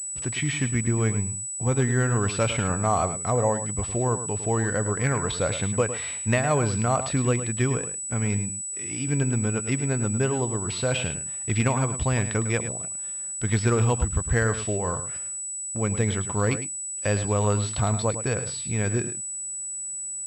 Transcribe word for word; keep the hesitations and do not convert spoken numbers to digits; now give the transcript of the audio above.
that you should be doing, whether you're in a recession or not. I would argue before before you're ever in a recession, but now is not too late to do it. I mean, even in the middle, even in the middle of a recession, if you don't have a plan, go get one, because it'll help you prepare for when things are great as well as times like this. You know, the,